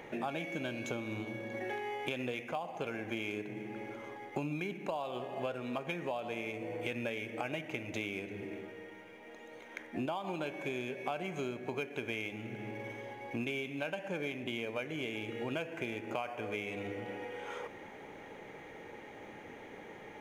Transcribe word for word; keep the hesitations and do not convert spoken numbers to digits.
அனைத்து நன்றும் என்னை காத்தருள்வீர். உம் மீட்பால் வரும் மகிழ்வாலே என்னை அணைக்கின்றீர். நான் உனக்கு அறிவு புகட்டுவேன். நீ நடக்க வேண்டிய வழியை உனக்கு காட்டுவேன்.